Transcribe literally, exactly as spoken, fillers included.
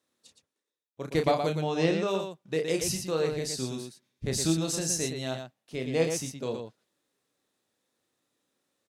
Porque bajo el modelo de éxito de Jesús, Jesús nos enseña que el éxito